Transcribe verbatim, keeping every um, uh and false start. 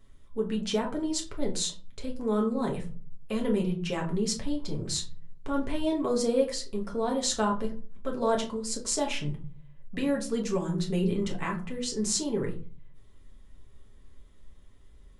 would be Japanese prints taking on life, animated Japanese paintings, Pompeian mosaics in kaleidoscopic but logical succession, Beardsley drawings made into actors and scenery,